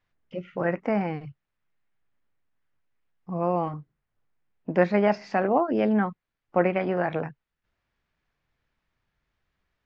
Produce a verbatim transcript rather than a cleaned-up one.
Qué fuerte. Oh, entonces ella se salvó y él no, por ir a ayudarla.